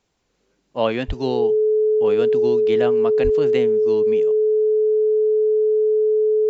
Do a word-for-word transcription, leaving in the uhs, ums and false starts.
Or you want to go or you want to go Geylang makan first then we go meet